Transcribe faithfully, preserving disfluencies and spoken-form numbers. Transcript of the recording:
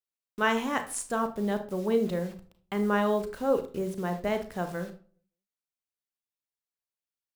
My hat's stoppin' up the winder, and my old coat is my bed cover.